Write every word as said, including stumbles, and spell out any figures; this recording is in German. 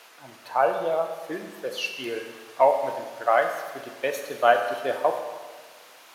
Antalya Filmfestspielen auch mit dem Preis für die beste weibliche Hauptrolle.